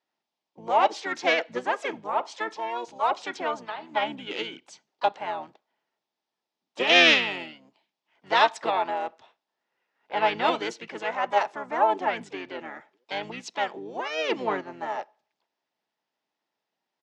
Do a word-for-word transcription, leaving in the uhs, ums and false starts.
Lobster tail, does that say lobster tails? Lobster tails nine ninety-eight a pound. Dang! That's gone up. And I know this because I had that for Valentine's Day dinner. And we spent way more than that.